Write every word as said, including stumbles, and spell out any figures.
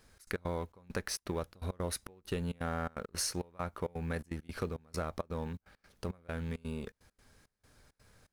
kontextu a toho rozpoltenia Slovákov medzi východom a západom. To ma veľmi